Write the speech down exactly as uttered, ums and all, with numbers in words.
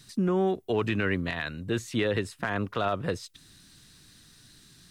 no ordinary man. This year, his fan club has